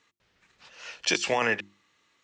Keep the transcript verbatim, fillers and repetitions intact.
Just wanted